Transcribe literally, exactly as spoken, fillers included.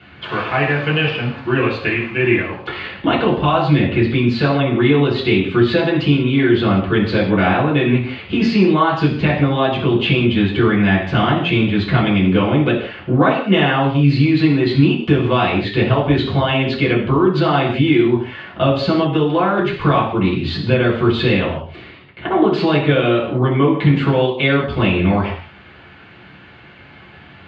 For high-definition real estate video. Michael Posnick has been selling real estate for seventeen years on Prince Edward Island, and he's seen lots of technological changes during that time, changes coming and going, but right now he's using this neat device to help his clients get a bird's-eye view of some of the large properties that are for sale. Kind of looks like a remote control airplane or